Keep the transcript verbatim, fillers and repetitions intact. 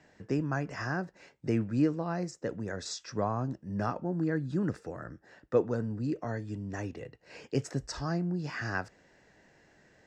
they might have, they realize that we are strong not when we are uniform, but when we are united. It's the time we have